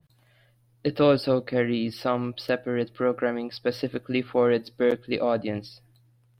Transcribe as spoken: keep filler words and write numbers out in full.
It also carries some separate programming specifically for its Berkeley audience.